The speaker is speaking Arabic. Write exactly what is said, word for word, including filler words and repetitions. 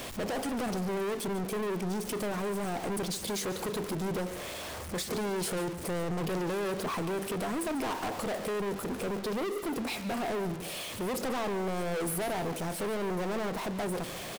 بدات ارجع لهواياتي من تاني وجديد كده، وعايزه انزل اشتري شويه كتب جديده واشتري شويه مجلات وحاجات كده، عايزه ارجع اقرا تاني. كانت هوايتي كنت بحبها قوي، غير طبعا الزرع. انت عارفين انا من زمان انا بحب ازرع.